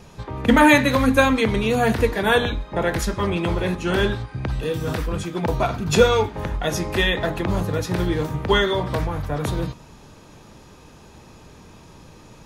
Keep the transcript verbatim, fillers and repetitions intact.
¿Qué más, gente? ¿Cómo están? Bienvenidos a este canal. Para que sepan, mi nombre es Joel, el mejor conocido como Papi Joe. Así que aquí vamos a estar haciendo videos de juegos. Vamos a estar haciendo